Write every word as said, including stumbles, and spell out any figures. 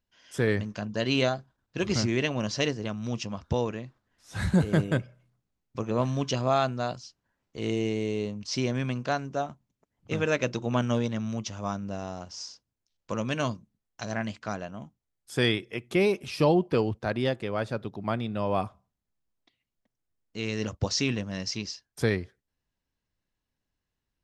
Me Sí. encantaría. Creo que si viviera en Buenos Aires sería mucho más pobre, eh, porque van muchas bandas. Eh, sí, a mí me encanta. Es verdad que a Tucumán no vienen muchas bandas, por lo menos a gran escala, ¿no? Sí, eh, ¿qué show te gustaría que vaya a Tucumán y no va? Eh, de los posibles, me decís. Sí.